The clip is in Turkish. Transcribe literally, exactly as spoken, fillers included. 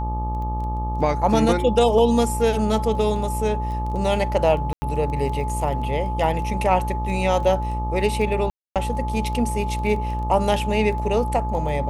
Baktığında... Ama NATO'da olması, NATO'da olması bunları ne kadar durdurabilecek sence? Yani çünkü artık dünyada böyle şeyler olmaya başladı ki hiç kimse hiçbir anlaşmayı ve kuralı takmamaya